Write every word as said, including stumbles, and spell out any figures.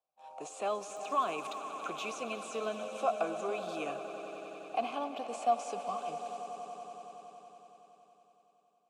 The cells thrived, producing insulin for over a year. And how long do the cells survive?